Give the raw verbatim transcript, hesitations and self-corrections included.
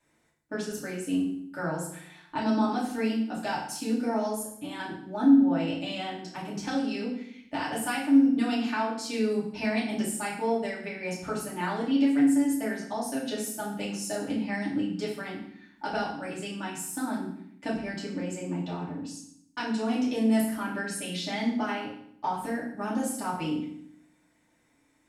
versus raising girls. I'm a mom of three. I've got two girls and one boy, and I can tell you that aside from knowing how to parent and disciple their various personality differences, there's also just something so inherently different about raising my son compared to raising my daughters. I'm joined in this conversation by author Rhonda Stoppe.